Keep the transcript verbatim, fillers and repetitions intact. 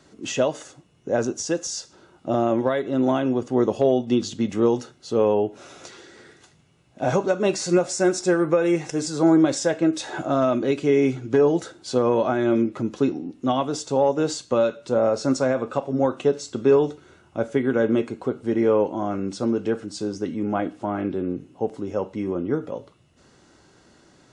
shelf as it sits, um, right in line with where the hole needs to be drilled. So I hope that makes enough sense to everybody. This is only my second um, A K build, so I am complete novice to all this, but uh, since I have a couple more kits to build, I figured I'd make a quick video on some of the differences that you might find and hopefully help you on your build.